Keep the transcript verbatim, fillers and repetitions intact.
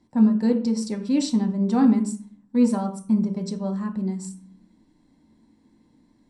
from a good distribution of enjoyments results individual happiness.